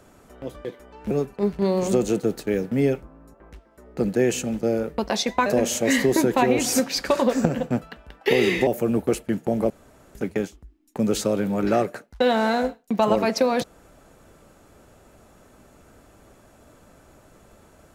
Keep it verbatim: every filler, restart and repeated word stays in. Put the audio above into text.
Çdo gjë të tillë, mirë, të ndeshëm dhe po tash i pak tash ashtu se kjo është nuk shkon. Po bofër nuk është ping-ponga të kesh kundërshtarin më larg. Ëh, ballafaqohesh.